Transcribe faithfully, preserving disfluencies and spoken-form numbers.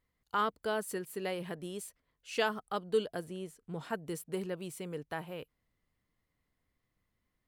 آپ کا سلسلہ حدیث شاہ عبدالعزیز محدث دہلوی سے ملتا ہے۔